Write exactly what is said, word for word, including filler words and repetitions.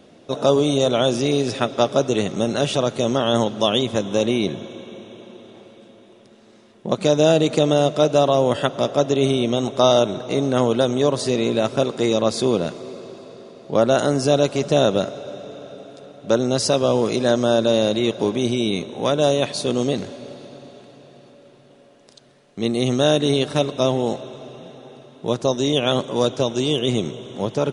القوي العزيز حق قدره من أشرك معه الضعيف الذليل، وكذلك ما قدره حق قدره من قال إنه لم يرسل إلى خلقه رسولا ولا أنزل كتابا، بل نسبه إلى ما لا يليق به ولا يحسن منه من إهماله خلقه وتضييعهم وترك